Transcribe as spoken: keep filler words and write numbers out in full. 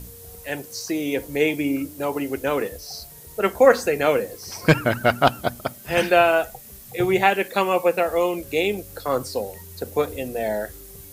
and see if maybe nobody would notice. But of course they noticed. And uh, we had to come up with our own game console to put in there.